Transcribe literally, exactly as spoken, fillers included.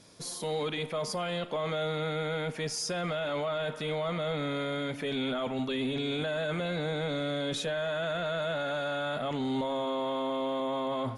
الصور فصعق من في السماوات ومن في الأرض إلا من شاء الله